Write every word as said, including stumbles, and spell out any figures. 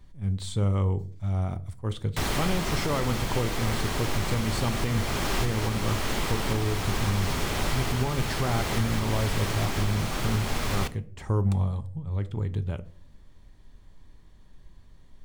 And so, uh, of course, because it's financial show, I went to Court, and I said, Court can send me something. They are one of our portfolio companies. And if you want to track and analyze what's happening in the current market turmoil, I like the way I did that.